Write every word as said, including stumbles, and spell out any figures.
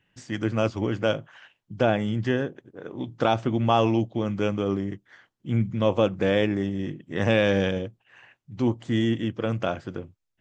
conhecidas nas ruas da, da Índia, eh, o tráfego maluco andando ali em Nova Delhi, eh, do que ir para a Antártida.